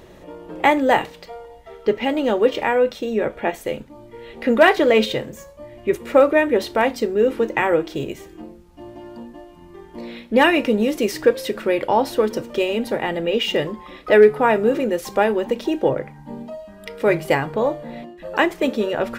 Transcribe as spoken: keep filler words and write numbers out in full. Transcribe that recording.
and left, depending on which arrow key you are pressing. Congratulations! You've programmed your sprite to move with arrow keys. Now you can use these scripts to create all sorts of games or animation that require moving the sprite with the keyboard. For example, I'm thinking of